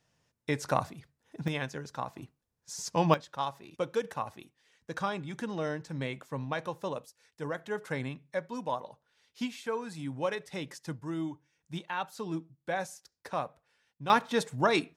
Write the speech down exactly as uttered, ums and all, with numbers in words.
It's coffee. And the answer is coffee. So much coffee, but good coffee. The kind you can learn to make from Michael Phillips, Director of Training at Blue Bottle. He shows you what it takes to brew the absolute best cup. Not just right,